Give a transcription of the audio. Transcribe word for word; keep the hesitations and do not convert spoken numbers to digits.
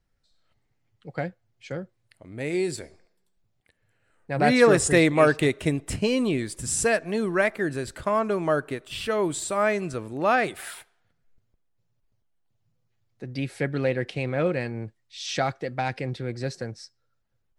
Okay, sure. Amazing. Now, that's real estate market continues to set new records as condo market shows signs of life. The defibrillator came out and shocked it back into existence.